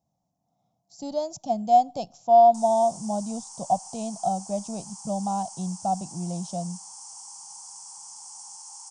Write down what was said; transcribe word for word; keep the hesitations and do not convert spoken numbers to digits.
Students can then take four more modules to obtain a graduate diploma in public relations.